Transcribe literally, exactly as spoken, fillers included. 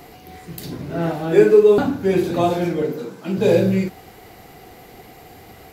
ఏదో పేస్ట్ కాలుగని పెడతారు అంటే మీ